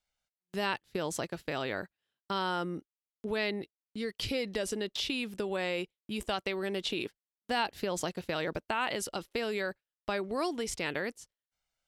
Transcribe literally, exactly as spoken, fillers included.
that feels like a failure. Um, when your kid doesn't achieve the way you thought they were going to achieve, that feels like a failure. But that is a failure by worldly standards.